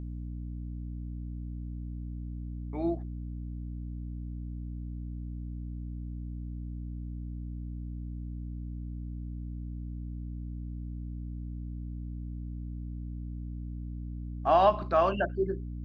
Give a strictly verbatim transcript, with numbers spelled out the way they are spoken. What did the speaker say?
Uh. اه كنت هقول لك كده.